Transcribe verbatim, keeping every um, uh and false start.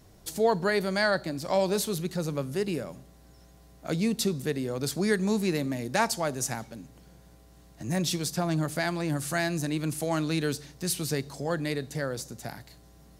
Four brave Americans. Oh, this was because of a video, a YouTube video, this weird movie they made. That's why this happened. And then she was telling her family, her friends, and even foreign leaders, this was a coordinated terrorist attack.